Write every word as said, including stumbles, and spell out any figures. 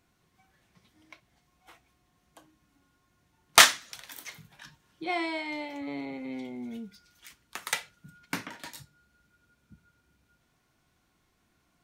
Yay!